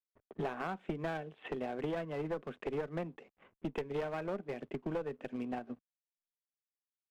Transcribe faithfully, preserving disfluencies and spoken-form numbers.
La A final se le habría añadido posteriormente y tendría valor de artículo determinado.